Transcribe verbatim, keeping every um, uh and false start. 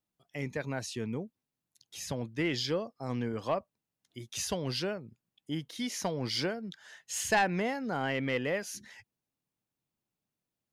internationaux qui sont déjà en Europe et qui sont jeunes. Et qui sont jeunes, s'amènent en M L S